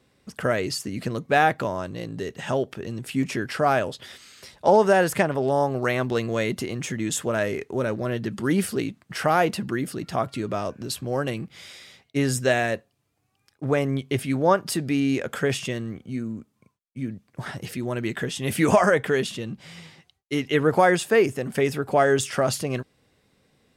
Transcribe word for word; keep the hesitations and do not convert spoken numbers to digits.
with Christ that you can look back on and that help in future trials. All of that is kind of a long, rambling way to introduce what I what I wanted to briefly, try to briefly talk to you about this morning, is that when, if you want to be a Christian, you, you, if you want to be a Christian, if you are a Christian, it, it requires faith, and faith requires trusting and